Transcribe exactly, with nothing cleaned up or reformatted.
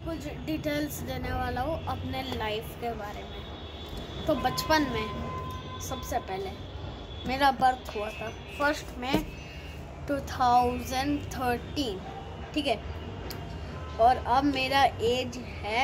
कुछ डिटेल्स देने वाला हूँ अपने लाइफ के बारे में। तो बचपन में सबसे पहले मेरा बर्थ हुआ था फर्स्ट में टू थाउजेंड थर्टीन, ठीक है। और अब मेरा एज है